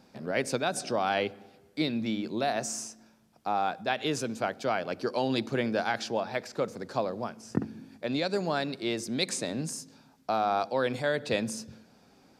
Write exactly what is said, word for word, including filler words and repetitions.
right? So that's dry. In the less, uh, that is in fact dry. Like you're only putting the actual hex code for the color once. And the other one is mixins, uh, or inheritance,